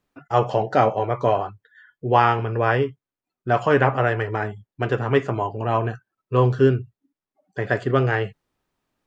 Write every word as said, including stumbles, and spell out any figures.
เอาของเก่าออกมาก่อน วางมันไว้ แล้วค่อยรับอะไรใหม่ ๆ มันจะทำให้สมองของเราเนี่ยโล่งขึ้น ทางใครคิดว่าไง?